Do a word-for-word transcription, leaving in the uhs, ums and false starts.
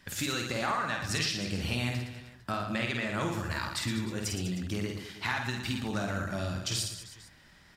feel like they are in that position. They can hand uh, Mega Man over now to a team and get it, have the people that are uh, just